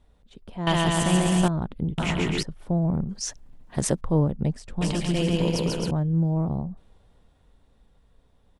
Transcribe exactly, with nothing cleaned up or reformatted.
She casts the same thought into troops of forms, as a poet makes twenty fables with one moral.